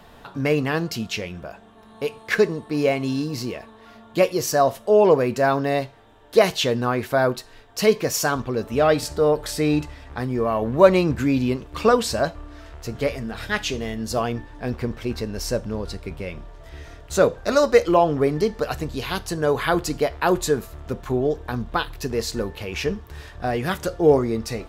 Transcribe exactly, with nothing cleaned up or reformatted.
main antechamber. It couldn't be any easier. Get yourself all the way down there, get your knife out, take a sample of the eye stalk seed, and you are one ingredient closer to getting the hatching enzyme and completing the Subnautica game. So, a little bit long-winded, but I think you had to know how to get out of the pool and back to this location. Uh, you have to orientate